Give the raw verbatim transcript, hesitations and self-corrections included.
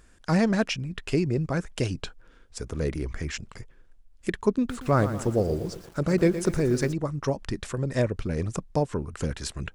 "I imagine it came in by the gate," said the lady impatiently. "It couldn't climb the walls, and I don't suppose anyone dropped it from an aeroplane as a Bovril advertisement.